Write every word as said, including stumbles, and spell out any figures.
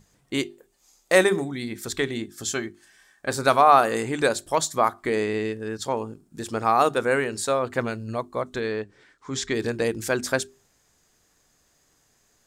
i alle mulige forskellige forsøg. Altså der var øh, hele deres Prostvak, øh, jeg tror, hvis man har ejet Bavarian, så kan man nok godt øh, huske den dag, den faldt tres